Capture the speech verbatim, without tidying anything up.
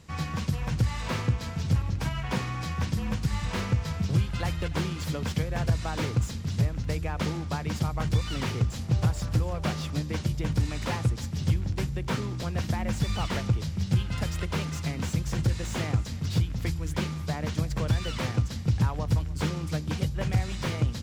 We like the breeze, flow straight out of our lids. Them, they got booed by these hard rock Brooklyn kids. Us floor rush when they D J booming classics. You dig the crew on the fattest hip hop record. He touch the kinks and sinks into the sounds. She frequents deep, fatter joints called undergrounds. Our funk zooms like you hit the Mary Jane.